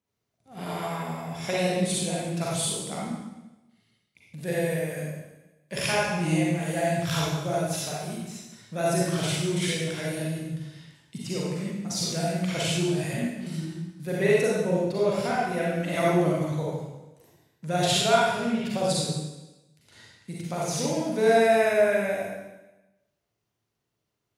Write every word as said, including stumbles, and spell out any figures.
החיילים שלהם תפסו אותם, ואחד מהם היה עם חרבה צבאית, ואז הם חשבו שחיילים אתיופים, הסודנים חשבו מהם, ובעצם באותו אחד הם הערו במקום. והשבעה האחרים התפרצו. התפרצו